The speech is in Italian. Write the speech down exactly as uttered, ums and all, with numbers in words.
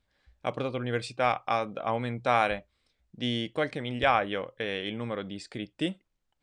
ha portato l'università ad aumentare di qualche migliaio eh, il numero di iscritti,